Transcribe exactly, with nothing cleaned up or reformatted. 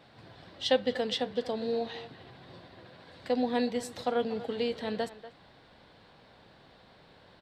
شاب كان شاب طموح كمهندس، تخرج من كلية هندسة